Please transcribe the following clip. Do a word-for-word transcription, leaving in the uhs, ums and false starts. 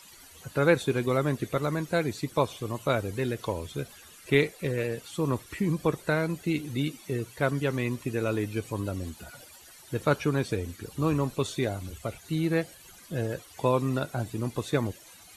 attraverso i regolamenti parlamentari si possono fare delle cose che eh, sono più importanti di eh, cambiamenti della legge fondamentale. Le faccio un esempio: noi non possiamo partire eh, con, anzi non possiamo